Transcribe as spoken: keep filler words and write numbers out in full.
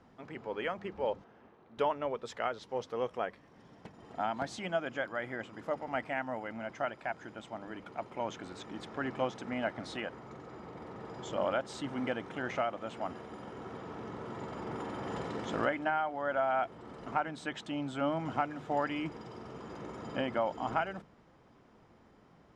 young people. The young people don't know what the skies are supposed to look like. Um, I see another jet right here, so before I put my camera away, I'm going to try to capture this one really up close because it's, it's pretty close to me and I can see it. So let's see if we can get a clear shot of this one. So right now we're at uh, one hundred sixteen zoom, one hundred forty, there you go, one hundred